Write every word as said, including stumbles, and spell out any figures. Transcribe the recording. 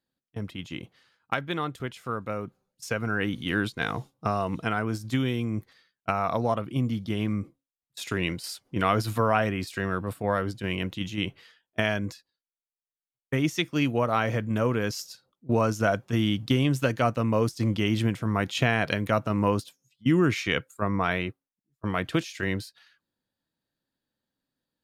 M T G. I've been on Twitch for about seven or eight years now, um, and I was doing uh, a lot of indie game streams. You know, I was a variety streamer before I was doing M T G, and basically what I had noticed was that the games that got the most engagement from my chat and got the most viewership from my from my Twitch streams